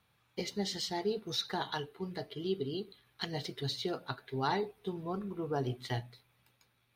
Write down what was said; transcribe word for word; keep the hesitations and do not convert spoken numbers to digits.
És necessari buscar el punt d'equilibri en la situació actual d'un món globalitzat.